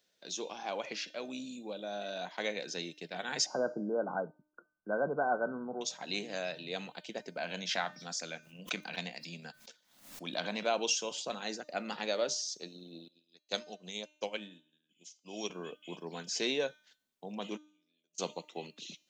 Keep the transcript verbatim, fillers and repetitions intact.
ذوقها وحش أوي ولا حاجة زي كده، أنا عايز حاجة في اللي هي العادي. الأغاني بقى أغاني نرقص عليها اللي هي م أكيد هتبقى أغاني شعبي مثلًا، ممكن أغاني قديمة، والأغاني بقى بُص يا اسطى أنا عايزك أهم حاجة بس الكام أغنية بتوع الslow والر والرومانسية هم دول تضبّطهم لي.